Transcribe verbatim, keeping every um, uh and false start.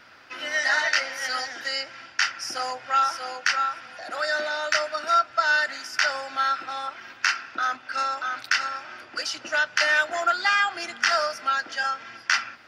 So thick, so raw, so raw. That oil all over her body stole my heart. I'm caught, I'm caught. The way she dropped down won't allow me to close my jaw.